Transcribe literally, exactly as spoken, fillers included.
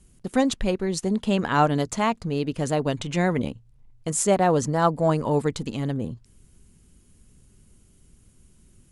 The French papers then came out and attacked me because I went to Germany and said I was now going over to the enemy.